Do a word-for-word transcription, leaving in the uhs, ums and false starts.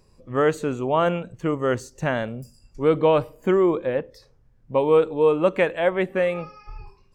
verses one through verse ten. We'll go through it, but we'll, we'll look at everything